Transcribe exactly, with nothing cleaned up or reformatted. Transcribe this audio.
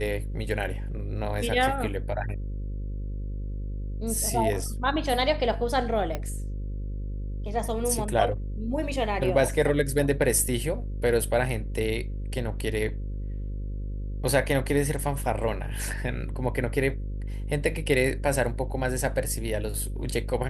eh, millonaria, no es Mirá. accesible para gente. O Sí, sea, es, más millonarios que los que usan Rolex, que ya son un sí, montón, claro. muy Lo que pasa es millonarios. que Rolex vende prestigio, pero es para gente que no quiere, o sea, que no quiere ser fanfarrona, como que no quiere, gente que quiere pasar un poco más desapercibida. Los Jacob